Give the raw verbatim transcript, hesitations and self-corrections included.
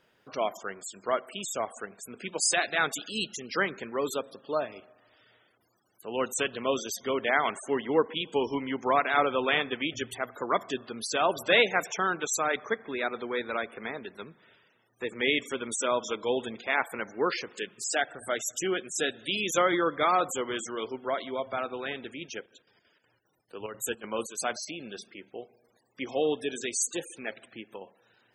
offerings and brought peace offerings, and the people sat down to eat and drink and rose up to play. The Lord said to Moses, "Go down, for your people whom you brought out of the land of Egypt have corrupted themselves. They have turned aside quickly out of the way that I commanded them. They've made for themselves a golden calf and have worshipped it and sacrificed to it and said, 'These are your gods, O Israel, who brought you up out of the land of Egypt.' The Lord said to Moses, 'I've seen this people. Behold, it is a stiff-necked people.